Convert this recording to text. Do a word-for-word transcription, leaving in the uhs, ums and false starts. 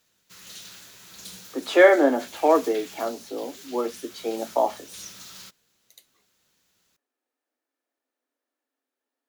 The chairman of Torbay Council wears the chain of office.